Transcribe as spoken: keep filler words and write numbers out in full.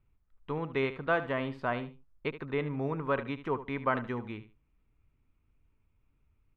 ਤੂੰ ਦੇਖਦਾ ਜਾਈਂ ਸਾਈਂ, ਇੱਕ ਦਿਨ ਮੂਨ ਵਰਗੀ ਝੋਟੀ ਬਣ ਜੂੰਗੀ.